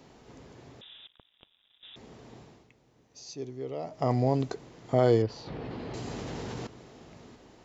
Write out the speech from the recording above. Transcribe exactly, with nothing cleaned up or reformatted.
сервера амонг ас